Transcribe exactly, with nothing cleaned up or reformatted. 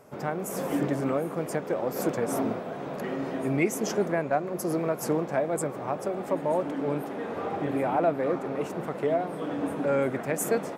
Tanz für diese neuen Konzepte auszutesten. Im nächsten Schritt werden dann unsere Simulationen teilweise in Fahrzeugen verbaut und in realer Welt, im echten Verkehr äh, getestet.